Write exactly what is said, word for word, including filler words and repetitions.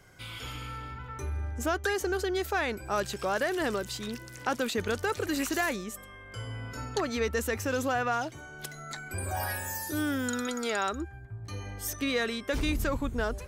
Zlato je samozřejmě fajn, ale čokoláda je mnohem lepší. A to vše proto, protože se dá jíst. Podívejte se, jak se rozlévá. Mmm, mňam. Skvělý, tak ji chci ochutnat.